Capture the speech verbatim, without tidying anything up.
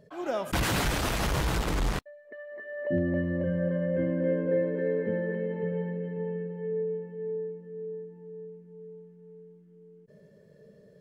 Who the f